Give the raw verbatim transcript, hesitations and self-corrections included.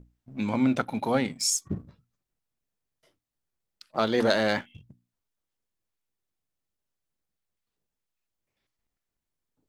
المهم انت تكون كويس. اه ليه بقى؟